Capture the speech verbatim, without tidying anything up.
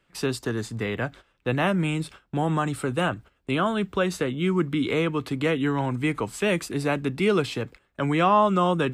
access to this data, then that means more money for them. The only place that you would be able to get your own vehicle fixed is at the dealership. And we all know that